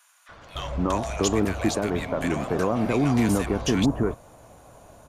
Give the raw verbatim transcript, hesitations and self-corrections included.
No, todo el hospital está bien, pero anda un niño que hace mucho...